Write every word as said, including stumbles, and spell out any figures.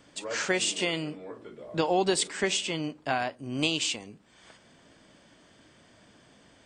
Christian, the oldest Christian uh, nation.